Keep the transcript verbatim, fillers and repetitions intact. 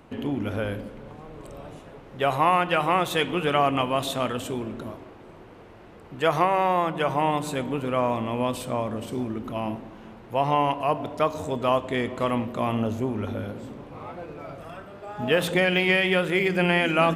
तूल है, जहाँ जहाँ से गुजरा नवासा रसूल का, जहाँ जहाँ से गुजरा नवासा रसूल का, वहाँ अब तक खुदा के करम का नज़ूल है। जिसके लिए यजीद ने ला